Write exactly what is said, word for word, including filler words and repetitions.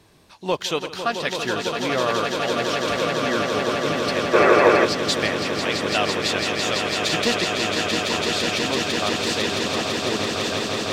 Look, so the context here is that we are almost twenty years over this expansion phase without a recession. So statistically, most economists say that